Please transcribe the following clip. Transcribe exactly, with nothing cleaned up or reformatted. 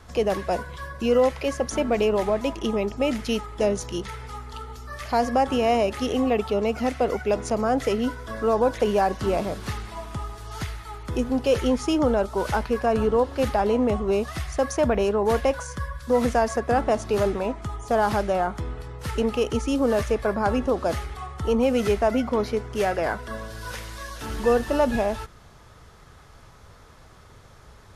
के दम पर यूरोप के सबसे बड़े रोबोटिक इवेंट में जीत दर्ज की। खास बात यह है कि इन लड़कियों ने घर पर उपलब्ध सामान से ही रोबोट तैयार किया है। इनके इसी हुनर को आखिरकार यूरोप के टालिन में हुए सबसे बड़े रोबोटिक्स दो हज़ार सत्रह फेस्टिवल में सराहा गया। इनके इसी हुनर से प्रभावित होकर इन्हें विजेता भी घोषित किया गया। गौरतलब है